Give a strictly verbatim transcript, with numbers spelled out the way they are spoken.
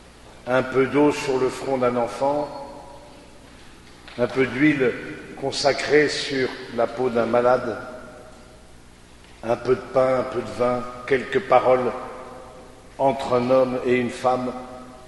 Un peu d'eau sur le front d'un enfant, un peu d'huile consacrée sur la peau d'un malade, un peu de pain, un peu de vin, quelques paroles entre un homme et une femme